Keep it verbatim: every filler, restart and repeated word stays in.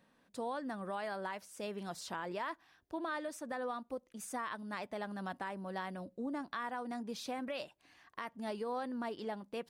Toll ng Royal Life Saving Australia, pumalo sa dalawampu't isa ang naitalang namatay mula noong unang araw ng Disyembre. At ngayon may ilang tips